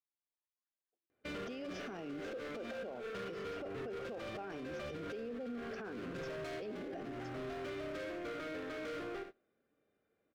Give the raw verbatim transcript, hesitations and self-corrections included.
Dealstown Football Club is a football club based in Deal in Kent, England.